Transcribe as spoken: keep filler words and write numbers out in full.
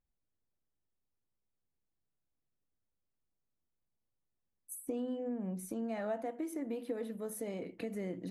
Sim, sim, é, eu até percebi que hoje você, quer dizer,